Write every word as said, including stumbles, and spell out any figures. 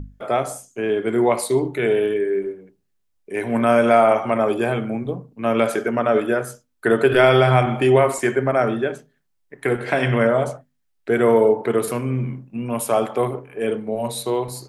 cataratas eh, del Iguazú, que es una de las maravillas del mundo, una de las siete maravillas. Creo que ya las antiguas siete maravillas, creo que hay nuevas, pero, pero son unos saltos hermosos